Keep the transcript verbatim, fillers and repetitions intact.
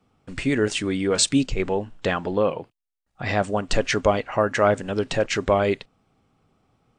computer through a U S B cable down below. I have one terabyte hard drive, another terabyte,